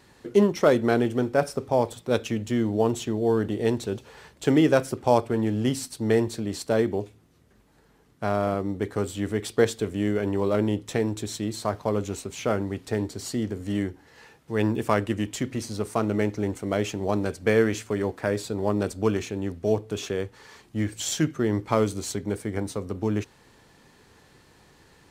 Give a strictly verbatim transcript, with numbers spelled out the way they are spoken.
In trade management, that's the part that you do once you're already entered. To me, that's the part when you're least mentally stable, um, because you've expressed a view and you will only tend to see, psychologists have shown, we tend to see the view when, if I give you two pieces of fundamental information, one that's bearish for your case and one that's bullish, and you've bought the share, you superimpose the significance of the bullish.